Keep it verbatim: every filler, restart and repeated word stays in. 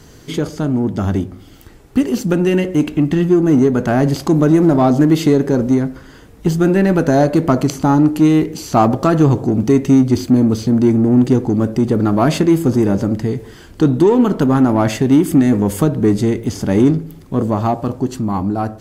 शख्स नूर दहारी। फिर इस बंदे ने एक इंटरव्यू में ये बताया, जिसको मरियम नवाज़ ने भी शेयर कर दिया। इस बंदे ने बताया कि पाकिस्तान के साबका जो हुकूमतें थी, जिसमें मुस्लिम लीग नून की हुकूमत थी, जब नवाज़ शरीफ वज़ीर आज़म थे तो दो मरतबा नवाज़ शरीफ ने वफ़द भेजे इसराइल और वहाँ पर कुछ मामला